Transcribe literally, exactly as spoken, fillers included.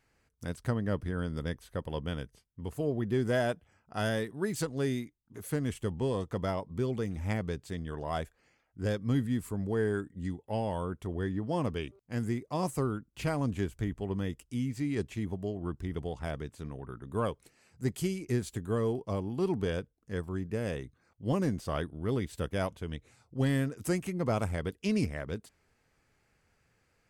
That's coming up here in the next couple of minutes. Before we do that, I recently finished a book about building habits in your life that move you from where you are to where you want to be. And the author challenges people to make easy, achievable, repeatable habits in order to grow. The key is to grow a little bit every day. One insight really stuck out to me when thinking about a habit, any habit.